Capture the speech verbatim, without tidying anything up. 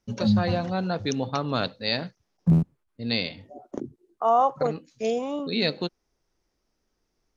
kesayangan Nabi Muhammad ya. Ini. Oh, kucing. Iya, kucing.